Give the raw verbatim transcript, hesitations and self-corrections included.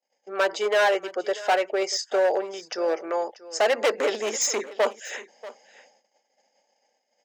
immaginare di poter fare questo ogni giorno, sarebbe bellissimo.